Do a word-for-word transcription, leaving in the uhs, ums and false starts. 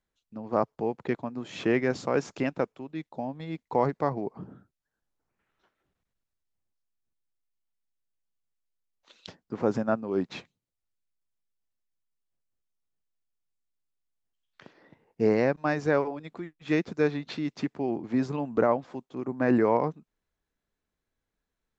no vapor, porque quando chega é só esquenta tudo e come e corre para a rua. Estou fazendo à noite. É, mas é o único jeito da gente, tipo, vislumbrar um futuro melhor